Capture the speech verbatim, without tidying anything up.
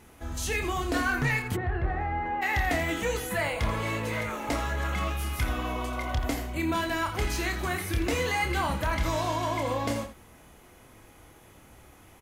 Imana uche kwesu nile no dago.